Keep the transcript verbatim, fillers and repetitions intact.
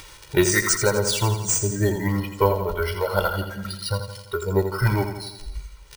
Les exclamations qui saluaient l'uniforme de général républicain devenaient plus nourries.